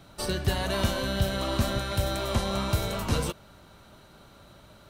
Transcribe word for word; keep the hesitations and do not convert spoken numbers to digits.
saudara.